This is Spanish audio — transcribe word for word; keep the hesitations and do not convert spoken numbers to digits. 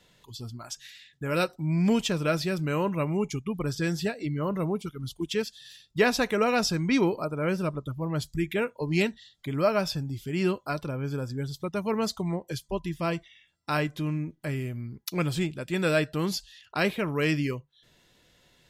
cosas más. De verdad, muchas gracias, me honra mucho tu presencia y me honra mucho que me escuches, ya sea que lo hagas en vivo a través de la plataforma Spreaker o bien que lo hagas en diferido a través de las diversas plataformas como Spotify, iTunes, eh, bueno sí, la tienda de iTunes, iHeartRadio,